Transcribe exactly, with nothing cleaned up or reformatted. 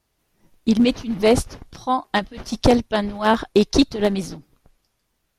Il met une veste, prend un petit calepin noir et quitte la maison.